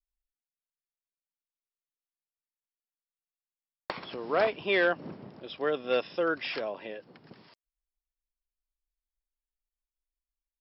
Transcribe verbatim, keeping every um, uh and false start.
So right here is where the third shell hit.